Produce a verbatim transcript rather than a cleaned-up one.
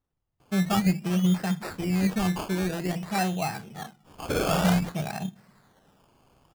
我刚才其实很想哭，因为上哭有点太晚了。对啊。想起来。